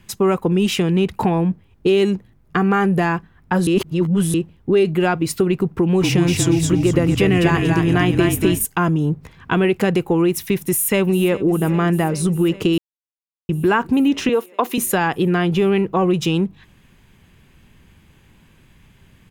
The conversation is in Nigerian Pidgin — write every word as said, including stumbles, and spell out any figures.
Diaspora Commission need come hail Amanda Azuke wey grab historical promotion, promotion to Brigadier General in the United, United States Army. America decorates fifty-seven-year-old Amanda Azuke, a black military officer in Nigerian origin,